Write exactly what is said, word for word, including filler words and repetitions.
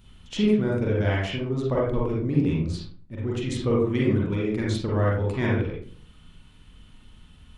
The chief method of action was by public meetings, at which he spoke vehemently against the rival candidate.